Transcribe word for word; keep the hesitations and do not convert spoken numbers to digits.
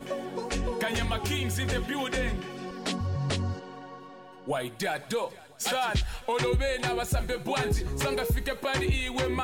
Kanyama Kings in the building. Why that do? Son, all the way now I sambe bwanti. Sanga fike pari iwe ma.